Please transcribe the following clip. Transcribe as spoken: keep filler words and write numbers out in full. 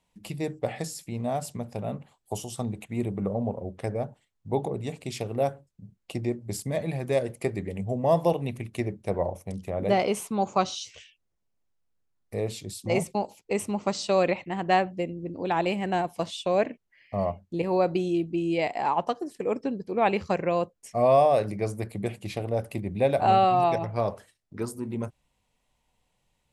الكذب بحس في ناس مثلا خصوصا الكبير بالعمر أو كذا بقعد يحكي شغلات كذب بس ما إلها داعي تكذب، يعني هو ما ضرني في الكذب تبعه، فهمتي علي؟ ده اسمه فشر. إيش ده اسمه؟ اسمه اسمه فشار. احنا هذا بن بنقول عليه هنا فشار، آه اللي هو بي بي اعتقد في الاردن بتقولوا عليه خراط. آه اللي قصدك بيحكي شغلات كذب. لا لا أنا مش قصدي على اه هذا، قصدي اللي